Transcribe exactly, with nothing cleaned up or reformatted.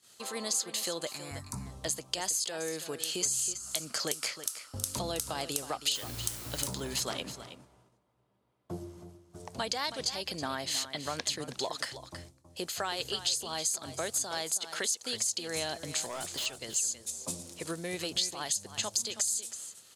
Savouriness would fill the air as the gas stove would hiss and click, followed by the eruption of a blue flame. My dad would take a knife and run it through the block. He'd fry each slice on both sides to crisp the exterior and draw out the sugars. He'd remove each slice with chopsticks,